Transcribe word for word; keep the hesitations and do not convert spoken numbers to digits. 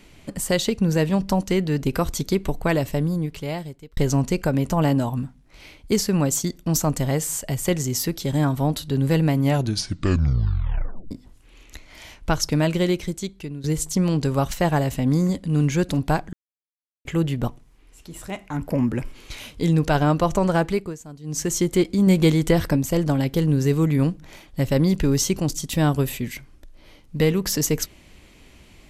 Sachez que nous avions tenté de décortiquer pourquoi la famille nucléaire était présentée comme étant la norme. Et ce mois-ci, on s'intéresse à celles et ceux qui réinventent de nouvelles manières de s'épanouir. Parce que malgré les critiques que nous estimons devoir faire à la famille, nous ne jetons pas l'eau du bain. Ce qui serait un comble. Il nous paraît important de rappeler qu'au sein d'une société inégalitaire comme celle dans laquelle nous évoluons, la famille peut aussi constituer un refuge. Bell Hooks s'exprime